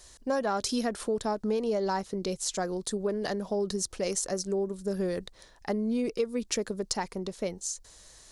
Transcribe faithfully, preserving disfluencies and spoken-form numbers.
No doubt he had fought out many a life and death struggle to win and hold his place as Lord of the Herd, and knew every trick of attack and defence.